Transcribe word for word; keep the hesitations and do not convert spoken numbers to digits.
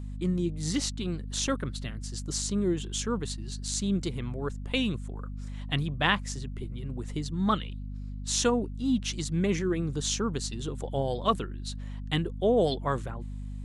In the existing circumstances, the singer's services seem to him worth paying for, and he backs his opinion with his money. So each is measuring the services of all others, and all are valued.